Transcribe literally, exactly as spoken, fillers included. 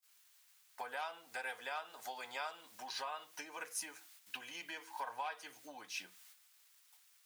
полян, деревлян, волинян, бужан, тиверців, дулібів, хорватів, уличів.